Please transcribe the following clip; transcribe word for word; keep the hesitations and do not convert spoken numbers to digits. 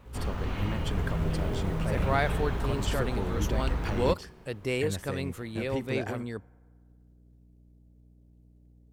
Topic you mentioned a couple of times. So you play Zechariah fourteen, starting in verse one. Look, a day is coming for Yahweh when your